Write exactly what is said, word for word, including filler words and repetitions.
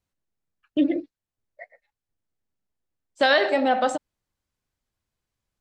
¿Sabes qué me ha pasado?